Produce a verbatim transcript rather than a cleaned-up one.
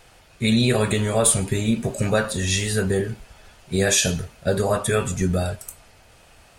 Élie regagnera son pays pour combattre Jézabel et Achab, adorateurs du dieu Baal.